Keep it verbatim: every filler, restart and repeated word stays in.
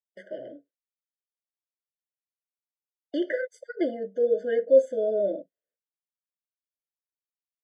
なんか、いい感じなんで言うと、それこそ、